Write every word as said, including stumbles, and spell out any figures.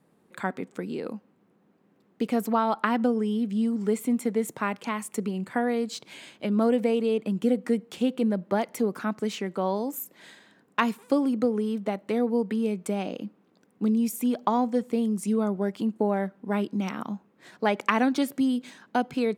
carpet for you. Because while I believe you listen to this podcast to be encouraged and motivated and get a good kick in the butt to accomplish your goals, I fully believe that there will be a day when you see all the things you are working for right now. Like, I don't just be up here